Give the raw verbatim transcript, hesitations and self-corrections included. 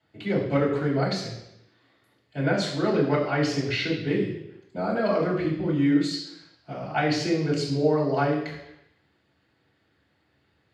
You have buttercream icing. And that's really what icing should be. Now, I know other people use uh, icing that's more like